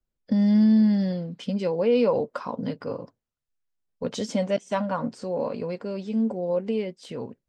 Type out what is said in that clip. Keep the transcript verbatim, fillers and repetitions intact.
嗯，品酒我也有考那个，我之前在香港做，有一个英国烈酒